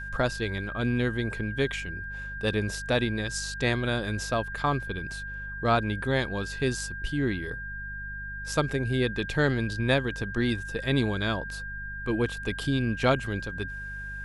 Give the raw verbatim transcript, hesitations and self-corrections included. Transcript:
pressing and unnerving conviction that in steadiness, stamina, and self-confidence, Rodney Grant was his superior. Something he had determined never to breathe to anyone else, but which the keen judgment of the